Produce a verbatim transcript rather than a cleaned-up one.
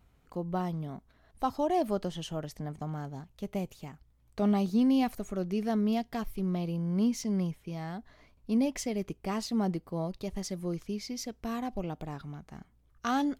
κομπάνιο, θα χορεύω τόσες ώρες την εβδομάδα και τέτοια. Το να γίνει η αυτοφροντίδα μια καθημερινή συνήθεια είναι εξαιρετικά σημαντικό και θα σε βοηθήσει σε πάρα πολλά πράγματα. Αν